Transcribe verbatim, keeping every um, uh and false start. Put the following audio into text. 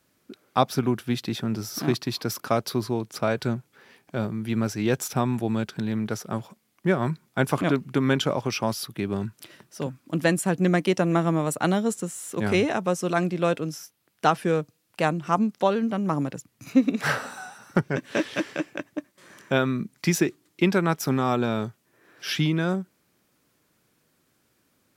absolut wichtig und es ist ja. richtig, dass gerade zu so Zeiten, äh, wie wir sie jetzt haben, wo wir drin leben, das auch Ja, einfach ja. dem de Menschen auch eine Chance zu geben. So, und wenn es halt nicht mehr geht, dann machen wir was anderes, das ist okay, ja. aber solange die Leute uns dafür gern haben wollen, dann machen wir das. ähm, diese internationale Schiene,